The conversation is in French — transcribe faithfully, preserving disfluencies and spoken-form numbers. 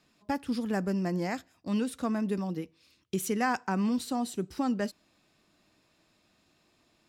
pas toujours de la bonne manière, on ose quand même demander. Et c'est là, à mon sens, le point de bascule.